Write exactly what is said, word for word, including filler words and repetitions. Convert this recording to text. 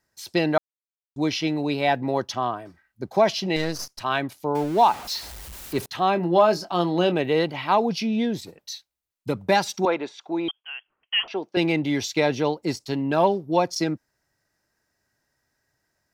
spend wishing we had more time. The question is, time for what? If time was unlimited, how would you use it? The best way to squeeze a special thing into your schedule is to know what's important.